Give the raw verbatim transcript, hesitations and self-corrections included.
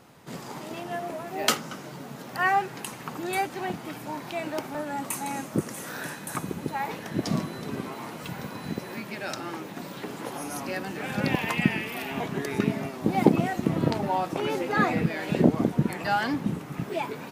Yes. Um, we have to make the full candle for that lamp. Sorry? Did we get a um, scavenger? Yeah, yeah, yeah. Yeah, yeah. You're done? Yeah.